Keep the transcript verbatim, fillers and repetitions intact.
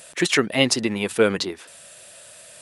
Tristram answered in the affirmative.